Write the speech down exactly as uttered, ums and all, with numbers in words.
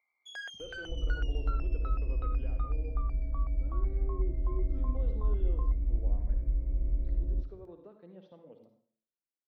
Все, що йому треба було зробити, це сказати гля. Ну, можна з вами. Люди б сказали, так, звісно, можна.